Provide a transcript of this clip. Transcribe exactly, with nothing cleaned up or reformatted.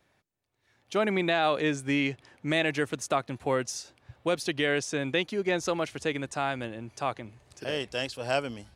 Joining me now is the manager for the Stockton Ports, Webster Garrison. Thank you again so much for taking the time and, and talking today. Hey, thanks for having me.